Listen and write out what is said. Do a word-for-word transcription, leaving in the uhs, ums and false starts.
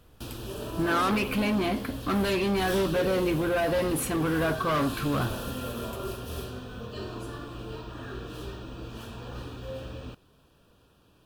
Naomi Kleinek ondo egina du bere liburuaren izenbururako hautua.